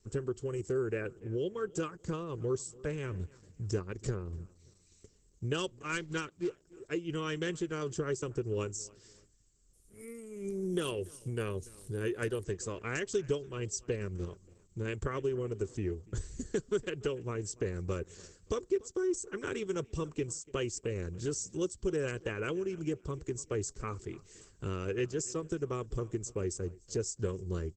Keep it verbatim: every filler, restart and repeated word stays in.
September twenty-third at walmart dot com or spam dot com. Nope, I'm not. I, you know, I mentioned I'll try something once. No, no, I, I don't think so. I actually don't mind spam, though. I'm probably one of the few that don't mind spam, but pumpkin spice, I'm not even a pumpkin spice fan. Just let's put it at that. I won't even get pumpkin spice coffee. Uh, it's just something about pumpkin spice I just don't like.